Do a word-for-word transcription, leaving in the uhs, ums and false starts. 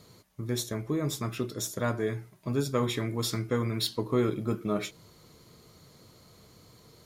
"Występując naprzód estrady, odezwał się głosem pełnym spokoju i godności."